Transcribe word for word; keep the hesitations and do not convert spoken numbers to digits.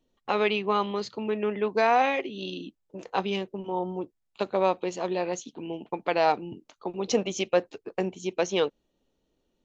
Averiguamos como en un lugar y había como, mu- tocaba pues hablar así como, como para, mm, con mucha anticipa- anticipación.